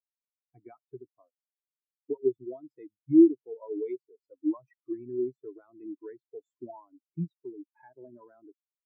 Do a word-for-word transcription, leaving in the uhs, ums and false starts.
I got to the park. What was once a beautiful oasis of lush greenery surrounding graceful swans peacefully paddling around a